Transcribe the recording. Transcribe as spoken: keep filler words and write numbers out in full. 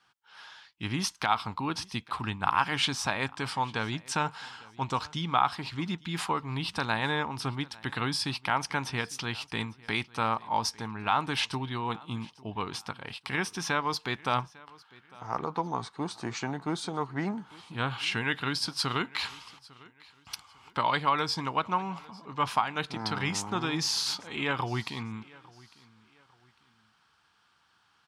Ihr wisst, gar und gut, die kulinarische Seite von der Vizza und auch die mache ich wie die Bierfolgen nicht alleine und somit begrüße ich ganz, ganz herzlich den Peter aus dem Landesstudio in Oberösterreich. Grüß dich, servus Peter. Hallo Thomas, grüß dich, schöne Grüße nach Wien. Ja, schöne Grüße zurück. Bei euch alles in Ordnung? Überfallen euch die mhm. Touristen oder ist eher ruhig in